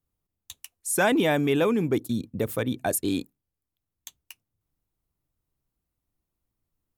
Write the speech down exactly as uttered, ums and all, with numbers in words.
Saniya mai launin baƙi da fari a tsaye.